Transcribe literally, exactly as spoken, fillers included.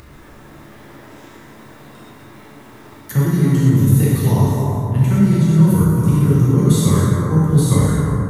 Cover the engine with a thick cloth and turn the engine over with either the rotostarter or pull starter.